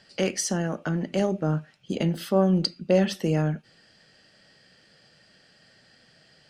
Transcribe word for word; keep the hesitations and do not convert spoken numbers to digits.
exile on Elba, he informed Berthier.